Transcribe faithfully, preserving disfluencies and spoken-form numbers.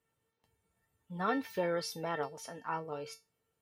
Non-ferrous metals and alloys